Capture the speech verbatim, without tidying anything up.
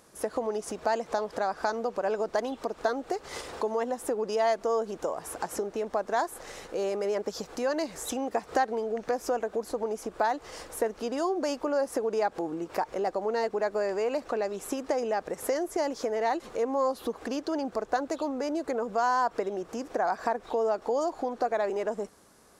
Consejo Municipal estamos trabajando por algo tan importante como es la seguridad de todos y todas. Hace un tiempo atrás, eh, mediante gestiones, sin gastar ningún peso del recurso municipal, se adquirió un vehículo de seguridad pública. En la comuna de Curacao de Vélez, con la visita y la presencia del general, hemos suscrito un importante convenio que nos va a permitir trabajar codo a codo junto a Carabineros de